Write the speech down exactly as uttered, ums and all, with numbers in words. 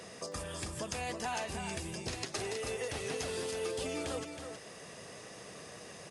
for better living.